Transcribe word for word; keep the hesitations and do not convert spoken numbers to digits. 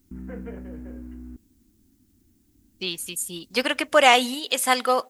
Sí, sí, sí. Yo creo que por ahí es algo